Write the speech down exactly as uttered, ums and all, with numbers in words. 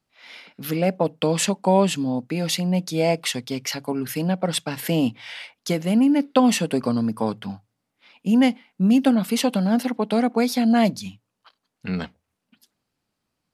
Βλέπω τόσο κόσμο ο οποίος είναι εκεί έξω και εξακολουθεί να προσπαθεί και δεν είναι τόσο το οικονομικό του. Είναι μην τον αφήσω τον άνθρωπο τώρα που έχει ανάγκη. Ναι.